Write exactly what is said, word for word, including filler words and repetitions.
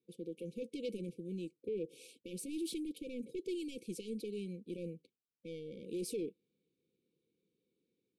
저도 좀 설득이 되는 부분이 있고, 말씀해주신 것처럼 코딩이나 디자인적인 이런 어, 예술